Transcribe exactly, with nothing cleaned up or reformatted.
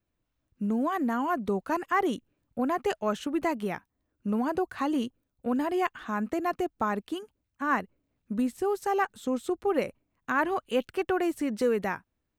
ᱱᱚᱶᱟ ᱱᱟᱶᱟ ᱫᱳᱠᱟᱱ ᱟᱹᱨᱤ ᱚᱱᱟᱛᱮ ᱚᱥᱩᱵᱤᱫᱷᱟ ᱜᱮᱭᱟ ᱾ ᱱᱚᱶᱟ ᱫᱚ ᱠᱷᱟᱹᱞᱤ ᱚᱱᱟ ᱨᱮᱭᱟᱜ ᱦᱟᱱᱛᱮ ᱱᱟᱛᱮ ᱯᱟᱨᱠᱤᱝ ᱟᱨ ᱵᱤᱥᱟᱹᱣ ᱥᱟᱞᱟᱜ ᱥᱩᱨᱥᱩᱯᱩᱨ ᱨᱮ ᱟᱨᱦᱚᱸ ᱮᱴᱠᱮᱴᱚᱬᱮᱭ ᱥᱤᱨᱡᱟᱹᱣ ᱮᱫᱟ ᱾